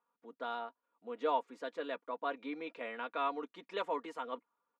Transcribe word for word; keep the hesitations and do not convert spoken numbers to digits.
पुता, म्हज्या ऑफिसाच्या लॅपटॉपार गेमी खेळनाका म्हूण कितले फावटीं सांगप